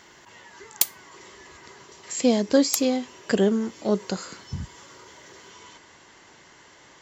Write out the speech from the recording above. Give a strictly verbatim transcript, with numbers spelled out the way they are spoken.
феодосия крым отдых